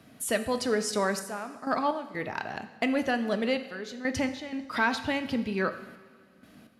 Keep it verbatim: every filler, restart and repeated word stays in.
Simple to restore some or all of your data. And with unlimited version retention, CrashPlan can be your